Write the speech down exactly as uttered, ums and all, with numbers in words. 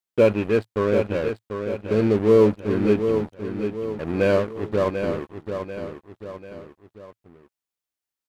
study this forever, then the world's religion, and now it is ultimate.